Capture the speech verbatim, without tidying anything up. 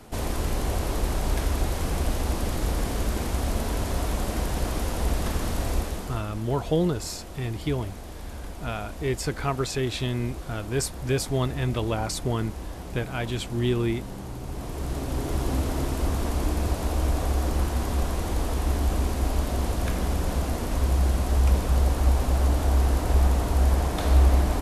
Uh, more wholeness and healing. Uh, it's a conversation, uh, this this one and the last one, that I just really